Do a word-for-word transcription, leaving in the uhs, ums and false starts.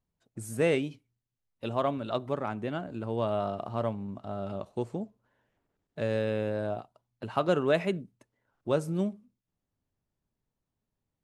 ازاي الهرم الاكبر عندنا اللي هو هرم آه، خوفو، آه، الحجر الواحد وزنه